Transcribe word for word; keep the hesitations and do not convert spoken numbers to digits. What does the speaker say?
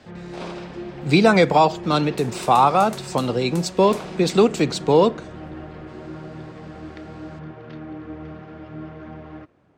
Wie lange braucht man mit dem Fahrrad von Regensburg bis Ludwigsburg?